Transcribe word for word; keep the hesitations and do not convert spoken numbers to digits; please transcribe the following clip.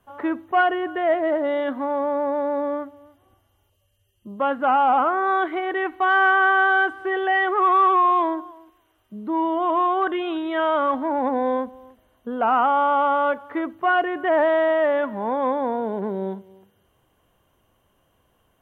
पर्दे हों, बज़ाहिर फासले हों, दूरियां हों, लाख पर्दे हों,